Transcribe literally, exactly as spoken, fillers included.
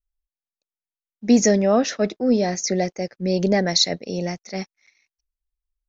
Bizonyos, hogy újjászületek még nemesebb életre.